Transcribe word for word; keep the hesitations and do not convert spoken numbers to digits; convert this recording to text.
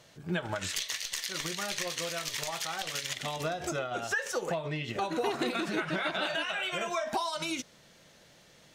Never mind. We might as well go down to Block Island and call that uh, Sicily. Polynesia. Oh, Polynesia. I don't even know where Polynesia